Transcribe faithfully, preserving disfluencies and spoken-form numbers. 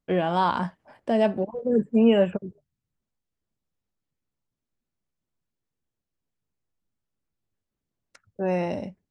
人了，大家不会那么轻易的说。对，